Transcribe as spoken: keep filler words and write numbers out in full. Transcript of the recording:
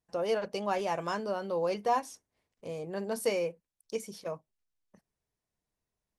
todavía lo tengo ahí armando, dando vueltas. Eh, no, no sé, qué sé yo.